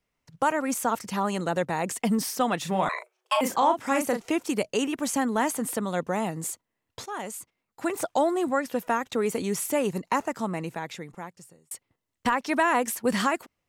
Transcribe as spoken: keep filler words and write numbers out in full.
buttery soft Italian leather bags, and so much more. Is all priced at fifty to eighty percent less than similar brands. Plus, Quince only works with factories that use safe and ethical manufacturing practices. Pack your bags with high